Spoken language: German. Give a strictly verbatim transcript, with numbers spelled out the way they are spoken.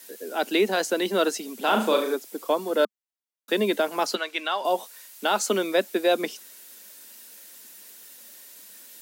Athlet heißt ja nicht nur, dass ich einen Plan vorgesetzt bekomme oder Traininggedanken mache, sondern genau auch nach so einem Wettbewerb mich